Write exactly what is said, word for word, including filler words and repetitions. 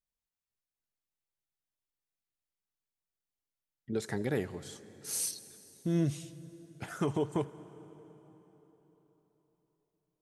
Los cangrejos. Mm.